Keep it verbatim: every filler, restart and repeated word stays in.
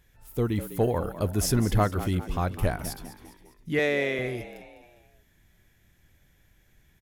thirty-four of the Cinematography Podcast. Yay!